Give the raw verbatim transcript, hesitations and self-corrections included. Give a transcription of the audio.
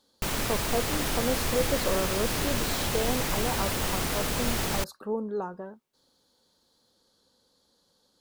Für Ketten, Kommissuritis oder Rösti bestehen alle Autofahrzeiten als Grundlage.